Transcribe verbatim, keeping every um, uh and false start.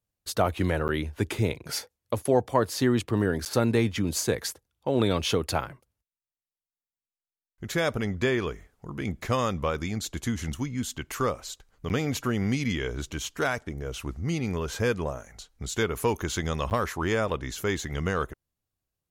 documentary The Kings, a four-part series premiering Sunday, June sixth, only on Showtime. It's happening daily. We're being conned by the institutions we used to trust. The mainstream media is distracting us with meaningless headlines instead of focusing on the harsh realities facing America.